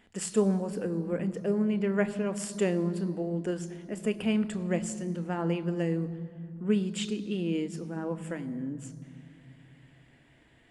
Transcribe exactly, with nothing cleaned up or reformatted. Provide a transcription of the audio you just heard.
The storm was over, and only the rattle of stones and boulders as they came to rest in the valley below reached the ears of our friends.